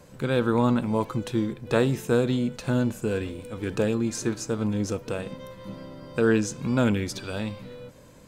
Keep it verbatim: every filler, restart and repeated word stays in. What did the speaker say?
Good day everyone, and welcome to day thirty, turn thirty of your daily Civ seven news update. There is no news today.